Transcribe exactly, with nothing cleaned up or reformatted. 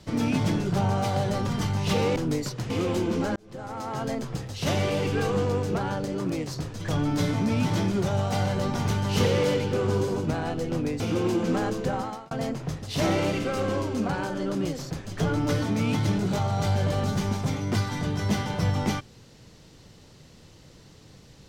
Need to Harlan, Shady Miss Grove, my darling. Shady Grove, my little miss. Come with me to Harlan, Shady Grove, my little miss. Grove, my darling. Shady Grove, my little miss. Come with me to Harlan.